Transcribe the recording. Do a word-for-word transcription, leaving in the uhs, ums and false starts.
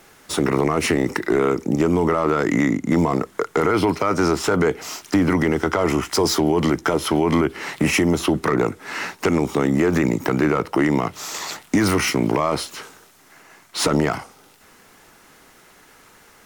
Sam gradonačelnik jednog grada i imam rezultate za sebe, ti drugi neka kažu što su vodili, kad su vodili i čime su upravljali. Trenutno jedini kandidat koji ima izvršnu vlast sam ja.